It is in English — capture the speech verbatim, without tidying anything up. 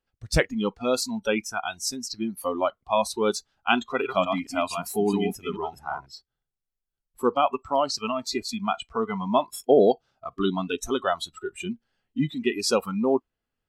protecting your personal data and sensitive info like passwords and credit card details from falling into the wrong hands. For about the price of an I T F C Match program a month or a Blue Monday Telegram subscription, you can get yourself a Nord